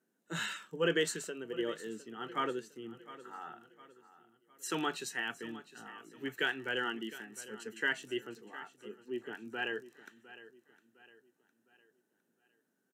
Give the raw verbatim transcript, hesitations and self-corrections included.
what I basically said in the video is, you know, I'm proud of this team. Uh, so much has happened. Um, we've gotten better on defense, which I've trashed the defense a lot, but we've gotten better.